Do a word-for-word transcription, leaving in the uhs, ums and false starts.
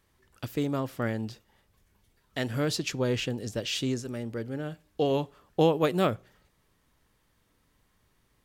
a female friend, and her situation is that she is the main breadwinner, or or wait, no.